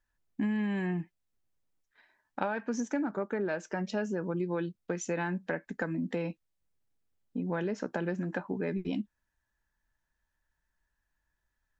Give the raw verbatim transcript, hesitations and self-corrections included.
Mm, ay, pues es que me acuerdo que las canchas de voleibol pues eran prácticamente iguales o tal vez nunca jugué bien.